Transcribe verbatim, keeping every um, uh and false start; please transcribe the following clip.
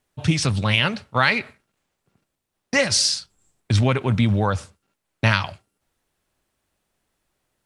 piece of land, right? This is what it would be worth now.